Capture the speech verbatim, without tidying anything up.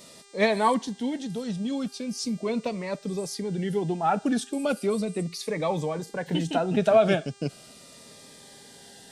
É, na altitude, dois mil oitocentos e cinquenta metros acima do nível do mar, por isso que o Matheus, né, teve que esfregar os olhos para acreditar no que estava vendo.